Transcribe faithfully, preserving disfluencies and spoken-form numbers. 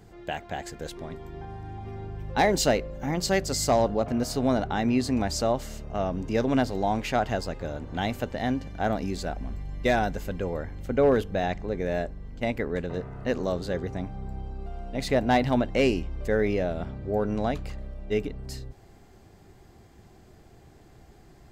backpacks at this point. Iron Sight. Iron Sight's a solid weapon. This is the one that I'm using myself. Um, the other one has a long shot, has like a knife at the end. I don't use that one. Yeah, the Fedora. Fedora is back. Look at that. Can't get rid of it. It loves everything. Next we got Knight Helmet A. Very uh, Warden-like. Dig it.